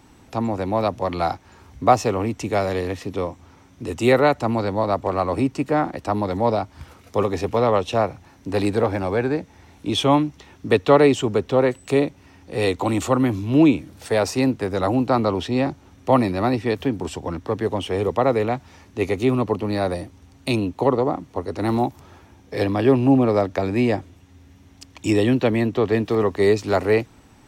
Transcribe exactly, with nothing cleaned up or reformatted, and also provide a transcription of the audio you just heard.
Estamos de moda por la base logística del ejército de tierra, estamos de moda por la logística, estamos de moda por lo que se puede aprovechar del hidrógeno verde, y son vectores y subvectores que eh, con informes muy fehacientes de la Junta de Andalucía ponen de manifiesto, incluso con el propio consejero Paradela, de que aquí hay una oportunidad de, en Córdoba, porque tenemos el mayor número de alcaldías y de ayuntamientos dentro de lo que es la red